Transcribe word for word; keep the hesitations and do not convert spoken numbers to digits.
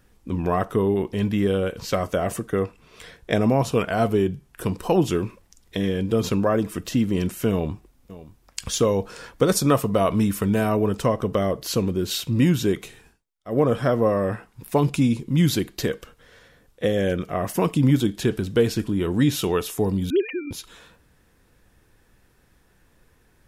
Morocco, India, South Africa. And I'm also an avid composer and done some writing for T V and film. So, but that's enough about me for now. I want to talk about some of this music. I want to have our funky music tip. And our funky music tip is basically a resource for musicians.